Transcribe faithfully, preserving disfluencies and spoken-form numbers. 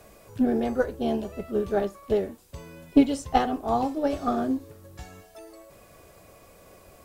And remember again that the glue dries clear. You just add them all the way on.